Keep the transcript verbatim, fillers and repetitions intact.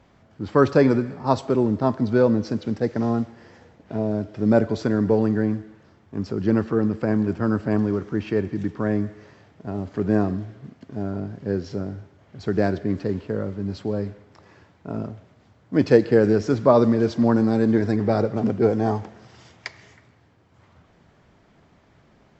He was first taken to the hospital in Tompkinsville and then since been taken on uh, to the medical center in Bowling Green. And so Jennifer and the family, the Turner family, would appreciate if you'd be praying uh, for them uh, as, uh, as her dad is being taken care of in this way. Uh, let me take care of this. This bothered me this morning. I didn't do anything about it, but I'm going to do it now.